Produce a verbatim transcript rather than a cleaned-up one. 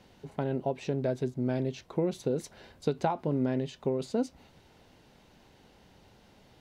find an option that is manage courses. So tap on manage courses.